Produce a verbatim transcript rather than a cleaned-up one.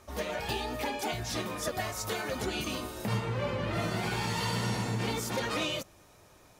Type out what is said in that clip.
They're in contention, Sylvester and Tweety. Mysteries.